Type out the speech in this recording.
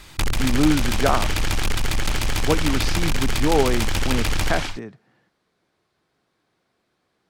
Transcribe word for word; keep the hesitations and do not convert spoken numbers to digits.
when you lose a job. What you receive with joy when it's tested.